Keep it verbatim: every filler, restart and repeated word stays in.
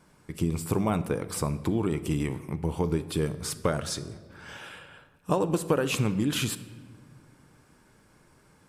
такі інструменти, як сантур, який походить з Персії. Але, безперечно, більшість